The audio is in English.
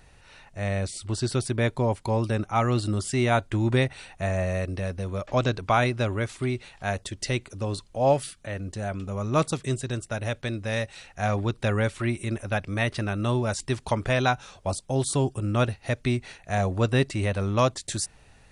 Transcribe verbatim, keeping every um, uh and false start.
Uh, Busiso Sibeko of Golden Arrows, Nusia Dube, and uh, they were ordered by the referee uh, to take those off, and um, there were lots of incidents that happened there uh, with the referee in that match, and I know uh, Steve Kompela was also not happy uh, with it. He had a lot to